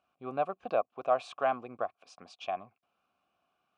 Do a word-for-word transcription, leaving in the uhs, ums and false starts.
You will never put up with our scrambling breakfast, Miss Channing."